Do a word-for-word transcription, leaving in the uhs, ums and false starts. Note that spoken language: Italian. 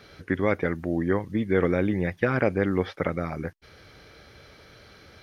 Abituati al buio, videro la linea chiara dello stradale.